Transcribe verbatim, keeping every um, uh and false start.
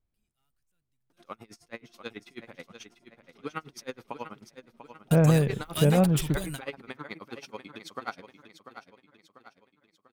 On his stage thirty-two page, thirty-two page, he went on to say the following, say the following. Hey, hey, get on the ship. Vague memory of the short you described.